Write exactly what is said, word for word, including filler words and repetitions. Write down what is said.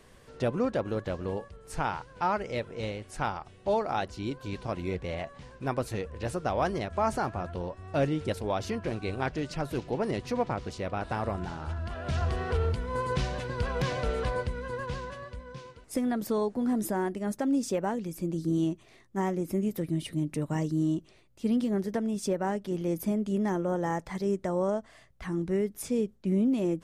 ดับเบิลยู ดับเบิลยู ดับเบิลยู ดอท อาร์ เอฟ เอ ดอท โอ อาร์ จี จีทอลิเวเบนับถือรัศดาวันเนี่ยป้าสังปาตัวอริเกสวอชิงตันเก่งอาจุชาสุกุบันเนี่ยชุบปาตัวเสียบาตารอนาซึ่งนำโซ่กุ้งคำสั่งที่การสตัมนิเชียบากลิเซนดีงานลิเซนดีตัวอย่างช่วยจุกายที่ริงกันจะสตัมนิเชียบากลิเซนดีน่าล้อละทาริดาวทางเบอร์เชดุนเน